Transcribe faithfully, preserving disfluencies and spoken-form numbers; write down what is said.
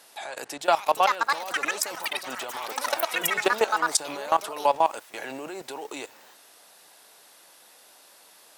تجاه قضايا الكوادر ليس فقط في الجمارك صحيح في جميع المسميات والوظائف، يعني نريد رؤية